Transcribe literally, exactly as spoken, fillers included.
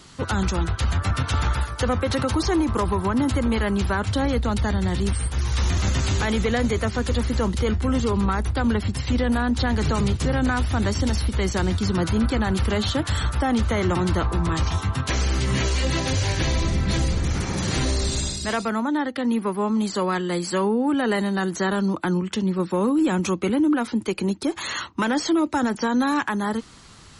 Andro any. Tafapetraka kosa ny baovao ny teny meranivarotra eto Antananarivo. Any ivelany dia tafakatra fito amby telopolo ireo maty tamin'ilay fitifirana nitranga tao amin'ny toerana fandraisana sy fitaizana ankizy madinika na ny crèche tany Thaïlande omaly. Marabanao manaraka ny vaovao amin'izao alina izao, lalaina nalijara no anolotra ny vaovao i Andro Belany amin'ny lafiny teknika, manasanao ampanajana anaraka